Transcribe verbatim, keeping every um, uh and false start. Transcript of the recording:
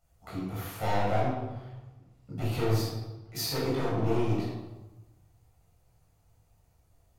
keep for them, because you certainly don't need